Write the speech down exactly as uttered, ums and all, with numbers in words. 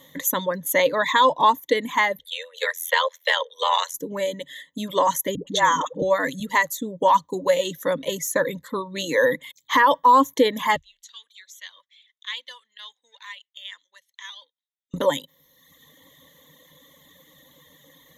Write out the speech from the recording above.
someone say, or how often have you yourself felt lost when you lost a job or you had to walk away from a certain career? How often have you told yourself, I don't know who I am without blank?